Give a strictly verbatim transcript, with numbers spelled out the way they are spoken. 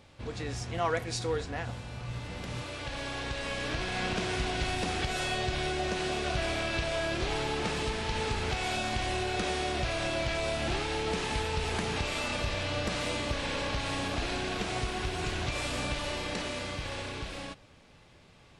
which is in our record stores now.